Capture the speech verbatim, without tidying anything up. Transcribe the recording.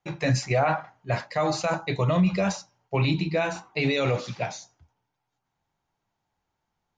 intensidad las causas económicas, políticas e ideológicas.